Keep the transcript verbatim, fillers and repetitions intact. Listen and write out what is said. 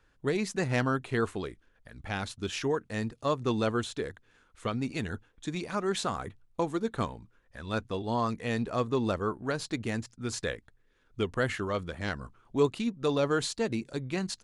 Raise the hammer carefully and pass the short end of the lever stick from the inner to the outer side over the comb and let the long end of the lever rest against the stake. The pressure of the hammer will keep the lever steady against